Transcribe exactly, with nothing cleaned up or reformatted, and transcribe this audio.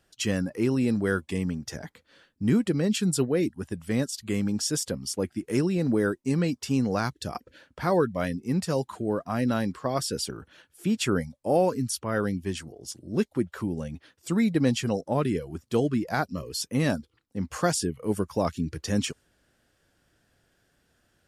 Gen Alienware gaming tech. New dimensions await with advanced gaming systems like the Alienware M eighteen laptop, powered by an Intel Core i nine processor, featuring awe-inspiring visuals, liquid cooling, three-dimensional audio with Dolby Atmos, and impressive overclocking potential.